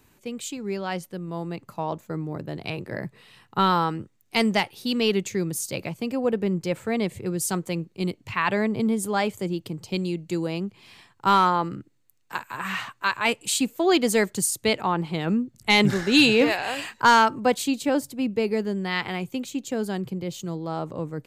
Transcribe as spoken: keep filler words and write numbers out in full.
I think she realized the moment called for more than anger. Um, and that he made a true mistake. I think it would have been different if it was something in pattern in his life that he continued doing. Um, I, I, I she fully deserved to spit on him and leave, yeah. uh, but she chose to be bigger than that, and I think she chose unconditional love over